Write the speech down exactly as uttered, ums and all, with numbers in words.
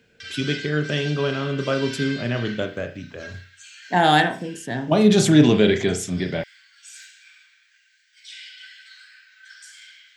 pubic hair thing going on in the Bible too? I never dug that deep down. Oh, I don't think so. Why don't you just read Leviticus and get back?